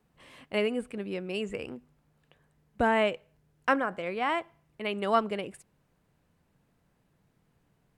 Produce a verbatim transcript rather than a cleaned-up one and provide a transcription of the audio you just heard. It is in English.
And I think it's going to be amazing. But I'm not there yet. And I know I'm going to experience